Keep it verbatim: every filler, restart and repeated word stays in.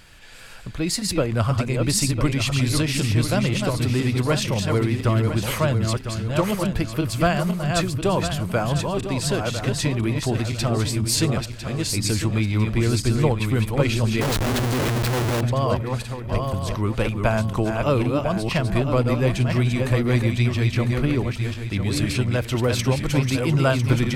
Police explain a hunting a missing British musician who vanished after leaving a restaurant where he dined with friends. Jonathan Pickford's van and two dogs were found, but the search is continuing for the guitarist and singer. A social media appeal has been launched for information on the Pickford's group, a band called O, were once championed by the legendary U K radio D J John Peel. The musician left a restaurant between the inland village